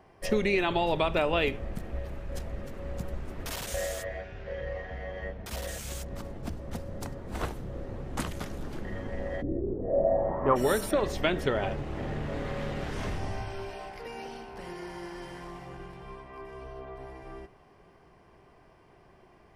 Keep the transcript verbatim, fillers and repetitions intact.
two D and I'm all about that light. Yo, where's Phil Spencer at?